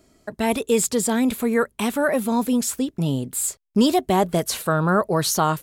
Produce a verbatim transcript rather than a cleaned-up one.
Our bed is designed for your ever-evolving sleep needs. Need a bed that's firmer or softer